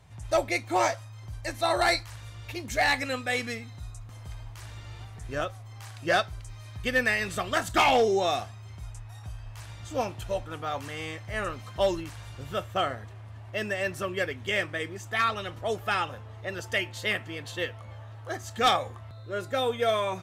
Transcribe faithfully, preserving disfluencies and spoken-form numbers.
Don't get caught. It's all right. Keep dragging him, baby. Yep. Yep. Get in that end zone. Let's go. That's what I'm talking about, man. Aaron Coley the third in the end zone yet again, baby. Styling and profiling in the state championship. Let's go. Let's go, y'all.